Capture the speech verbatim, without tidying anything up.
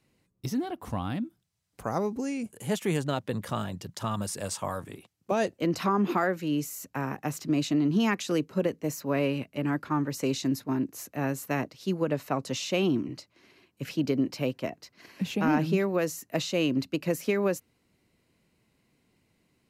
Isn't that a crime? Probably. History has not been kind to Thomas S. Harvey. But in Tom Harvey's uh, estimation, and he actually put it this way in our conversations once, as that he would have felt ashamed if he didn't take it. Ashamed? Uh, here was ashamed because here was